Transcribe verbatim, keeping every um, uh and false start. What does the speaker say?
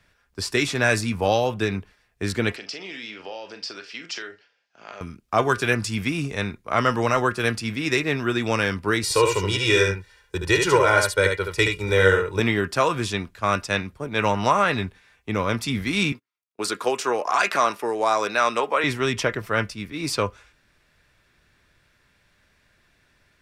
the station has evolved and is going to continue to evolve into the future. Um, I worked at M T V, and I remember when I worked at M T V, they didn't really want to embrace social media and the digital aspect of taking their linear television content and putting it online. And, you know, M T V was a cultural icon for a while, and now nobody's really checking for M T V. So